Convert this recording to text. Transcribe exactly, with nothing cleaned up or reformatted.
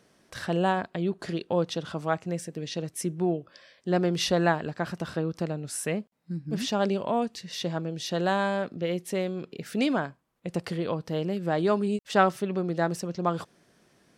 התחלה היו קריאות של חברי הכנסת ושל הציבור לממשלה לקחת אחריות על הנושא. Mm-hmm. אפשר לראות שהממשלה בעצם הפנימה את הקריאות האלה, והיום היא, אפשר אפילו במידה מסוימת לומר,